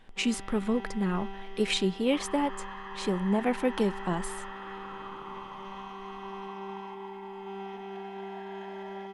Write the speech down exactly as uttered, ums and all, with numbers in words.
She's provoked now. If she hears that, she'll never forgive us.